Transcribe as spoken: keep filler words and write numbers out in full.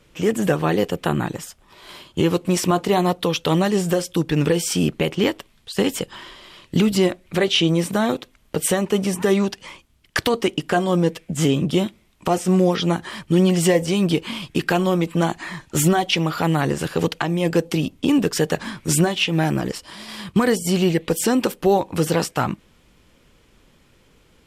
лет сдавали этот анализ. И вот несмотря на то, что анализ доступен в России пять лет, представляете, люди, врачи не знают, пациенты не сдают, кто-то экономит деньги, возможно, но нельзя деньги экономить на значимых анализах. И вот омега три индекс – это значимый анализ. Мы разделили пациентов по возрастам.